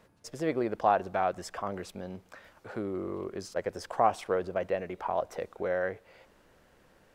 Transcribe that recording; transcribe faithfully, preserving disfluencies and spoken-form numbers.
Specifically, the plot is about this congressman who is like at this crossroads of identity politic, where